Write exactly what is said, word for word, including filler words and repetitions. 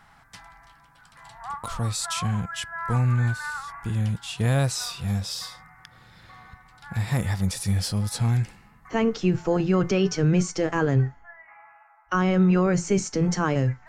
Christchurch, Bournemouth, B H. Yes, yes. I hate having to do this all the time. Thank you for your data, Mister Allen. I am your assistant Io.